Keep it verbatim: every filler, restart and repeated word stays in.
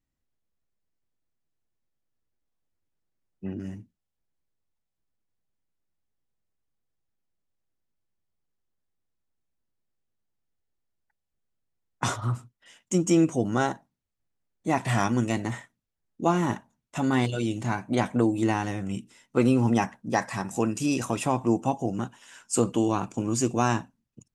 อืมจริงๆผมอะอยากถามเหมือนกันนะว่าทำไมเรายิงถากอยากดูกีฬาอะไรแบบนี้จริงๆผมอยากอยากถามคนที่เขาชอบดูเพราะผมอะส่วนตัวผมรู้สึกว่า